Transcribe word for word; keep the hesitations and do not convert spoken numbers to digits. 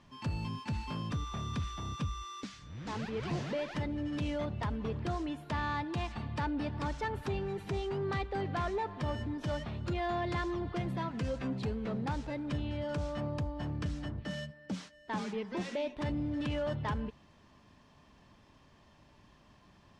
Tạm biệt búp bê thân yêu, tạm biệt gấu Misa nhé. Tạm biệt thỏ trắng xinh xinh, mai tôi vào lớp một rồi. Nhớ lắm quên sao được trường mầm non thân yêu. Tạm biệt búp bê thân yêu, tạm biệt